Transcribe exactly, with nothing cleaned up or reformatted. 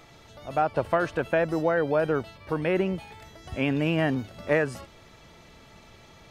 about the first of February, weather permitting, and then as